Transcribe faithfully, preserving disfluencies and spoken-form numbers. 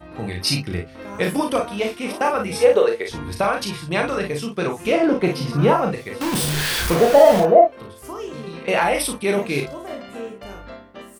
con el chicle. El punto aquí es que estaban diciendo de Jesús, estaban chismeando de Jesús, pero ¿qué es lo que chismeaban de Jesús? ¿Por qué estaban molestos? A eso quiero que